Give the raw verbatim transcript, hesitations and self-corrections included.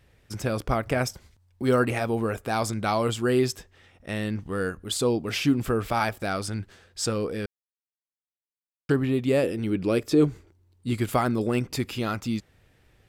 Tales podcast. We already have over a thousand dollars raised, and we're we're so we're shooting for five thousand. So if you contributed yet and you would like to, you could find the link to Chianti's